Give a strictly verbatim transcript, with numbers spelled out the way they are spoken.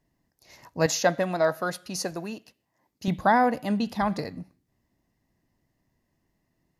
Let's jump in with our first piece of the week. Be proud and be counted.